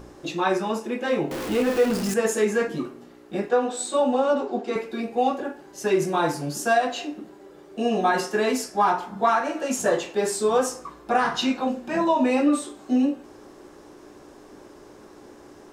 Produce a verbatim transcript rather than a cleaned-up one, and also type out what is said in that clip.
Mais onze, trinta e um. E ainda temos dezesseis aqui. Então, somando, o que é que tu encontra? seis mais um, sete. um mais três, quatro. quarenta e sete pessoas praticam pelo menos um